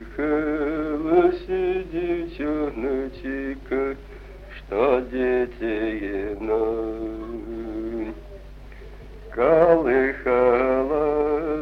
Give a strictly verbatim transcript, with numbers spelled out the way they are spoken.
Голоси девчоночка, что дети нам колыхала.